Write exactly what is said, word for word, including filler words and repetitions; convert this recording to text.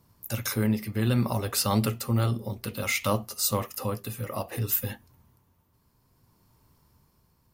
Der König-Willem-Alexander-Tunnel unter der Stadt sorgt heute für Abhilfe.